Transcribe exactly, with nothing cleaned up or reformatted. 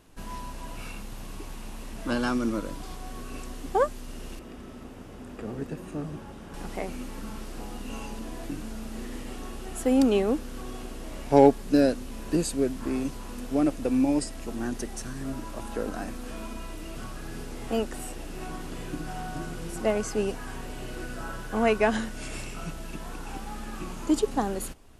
ولا من مرة ها go with the flow okay so you knew hope that this would be one of the most romantic time of your life thanks it's very sweet oh my god did you plan this